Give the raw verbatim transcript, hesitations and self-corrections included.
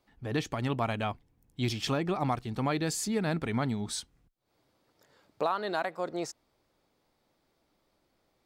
Vede Španěl Barreda. Jiří Šlégl a Martin Tomajdes, C N N Prima News. Plány na rekordní